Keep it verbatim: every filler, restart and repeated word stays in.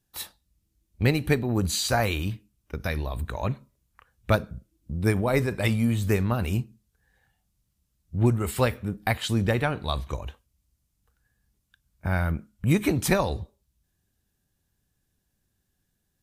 Many people would say that they love God, but the way that they use their money would reflect that actually they don't love God. Um, you can tell